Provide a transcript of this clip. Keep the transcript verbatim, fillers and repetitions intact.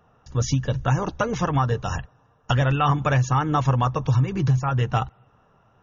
वसी करता है और तंग फरमा देता है। अगर अल्लाह हम पर एहसान ना फरमाता तो हमें भी धंसा देता।